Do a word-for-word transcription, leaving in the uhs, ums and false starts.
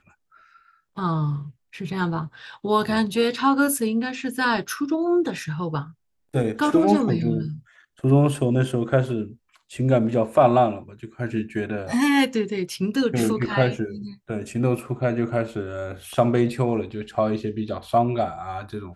嗯，是这样吧？我感觉抄歌词应该是在初中的时候吧，对，高中初中时候就，就没有了。初中的时候那时候开始情感比较泛滥了吧，就开始觉得，哎，对对，情窦就初开，就开始对情窦初开，就开始伤悲秋了，就抄一些比较伤感啊这种。